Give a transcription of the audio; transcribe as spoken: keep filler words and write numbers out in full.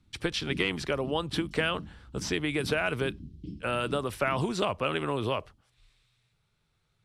He's pitching the game. He's got a one two count. Let's see if he gets out of it. Uh, another foul. Who's up? I don't even know who's up.